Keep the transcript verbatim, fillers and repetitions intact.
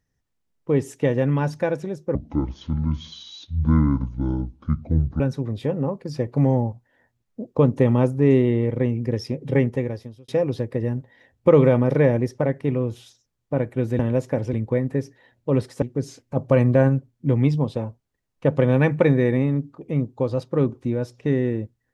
Pues que hayan más cárceles, pero Cárceles de verdad que cumplan. cumplan su función, ¿no? Que sea como con temas de reingresi- reintegración social, o sea, que hayan programas reales para que los, para que los de las cárceles delincuentes o los que están, pues aprendan lo mismo, o sea, que aprendan a emprender en, en cosas productivas que